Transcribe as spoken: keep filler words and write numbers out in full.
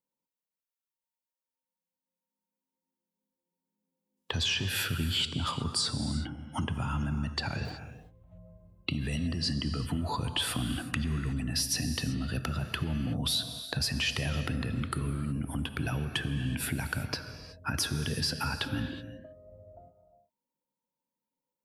Das Schiff riecht nach Ozon und warmem Metall. Die Wände sind überwuchert von biolumineszentem Reparaturmoos, das in sterbenden Grün- und Blautönen flackert, als würde es atmen.